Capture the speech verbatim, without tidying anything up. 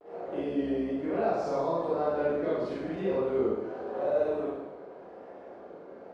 Et, et puis voilà, ça rentre dans, dans le cœur, si je puis dire, de, euh,